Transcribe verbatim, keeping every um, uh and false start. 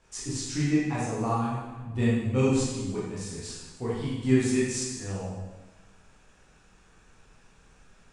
is treated as a lie than most he witnesses, for he gives it still.